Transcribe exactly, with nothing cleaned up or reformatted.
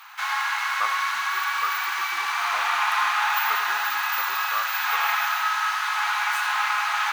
Mountain beavers are capable of climbing trees, but rarely travel far from birds.